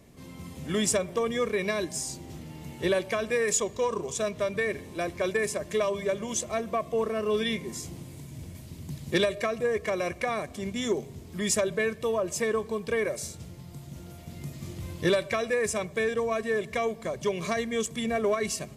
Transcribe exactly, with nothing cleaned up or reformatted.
Luis Antonio Renals, el alcalde de Socorro, Santander, la alcaldesa Claudia Luz Alba Porra Rodríguez, el alcalde de Calarcá, Quindío, Luis Alberto Balcero Contreras, el alcalde de San Pedro Valle del Cauca, John Jaime Ospina Loaiza,